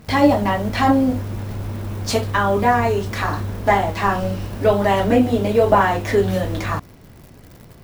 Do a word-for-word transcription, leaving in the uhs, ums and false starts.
ถ้าอย่างนั้นท่านเช็คเอาท์ได้ค่ะแต่ทางโรงแรมไม่มีนโยบายคืนเงินค่ะ